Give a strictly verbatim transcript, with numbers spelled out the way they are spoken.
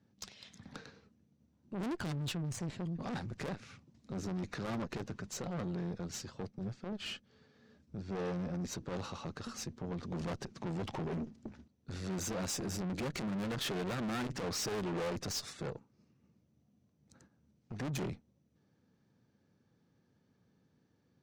בוא נקרא משהו מהספר. וואי, בכיף. אז אני אקרא קטע קצר על, על שיחות נפש, ואני אספר לך אחר כך סיפור על תגובת, תגובות קוראים. וזה זה מגיע כמענה לשאלה, מה היית עושה אילו לא היית סופר? די-ג'יי.